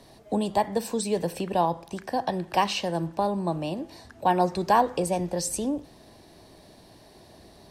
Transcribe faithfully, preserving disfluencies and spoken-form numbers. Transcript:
Unitat de fusió de fibra òptica en caixa d'empalmament quan el total és entre cinc